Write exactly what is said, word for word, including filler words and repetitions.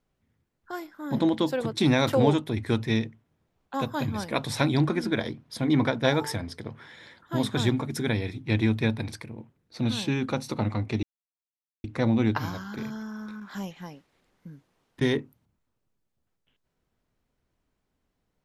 はいはい。もともとそれはこっちに長くもうちょっ超と行く予定あ、だったんですけど、はいはい。あとさん、よんかげつぐらい、その今が大学生なんですけど、もう少し4はいはい。ヶ月ぐらいやる、やる予定だったんですけど、そのはい。就活とかの関係で一回戻る予定になって、ああ、はいはい。うん。で、